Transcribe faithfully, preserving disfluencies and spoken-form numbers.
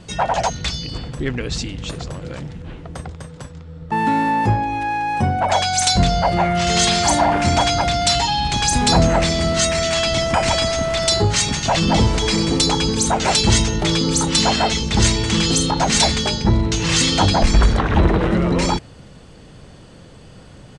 We have no siege, that's the only thing.